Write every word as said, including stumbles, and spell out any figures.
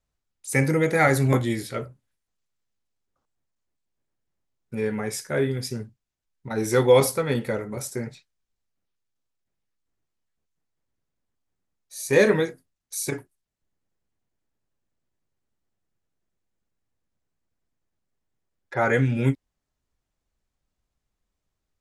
cento e noventa reais um rodízio, sabe? É mais carinho, assim. Mas eu gosto também, cara, bastante. Sério, mas você... Cara, é muito.